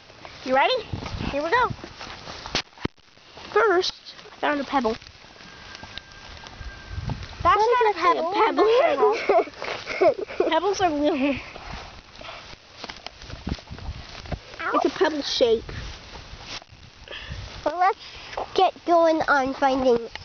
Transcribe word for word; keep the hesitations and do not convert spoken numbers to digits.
You ready? Here we go. First, I found a pebble. That's not a pebble. pebble. Pebbles are little. Ow. It's a pebble shape. Well, let's get going on finding